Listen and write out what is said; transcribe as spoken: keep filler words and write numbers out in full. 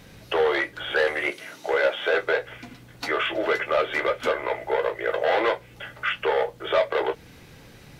toj zemlji koja sebe još uvek naziva Crnom Gorom, jer ono što zapravo